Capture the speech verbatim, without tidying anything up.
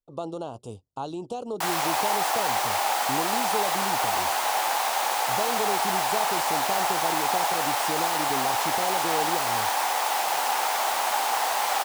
abbandonate all'interno di un vulcano spento nell'isola di Lipari. Vengono utilizzate soltanto varietà tradizionali dell'arcipelago eoliano.